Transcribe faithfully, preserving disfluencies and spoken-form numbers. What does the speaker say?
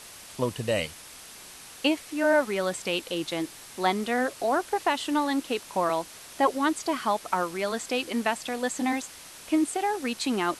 Flow today. If you're a real estate agent, lender, or professional in Cape Coral that wants to help our real estate investor listeners, consider reaching out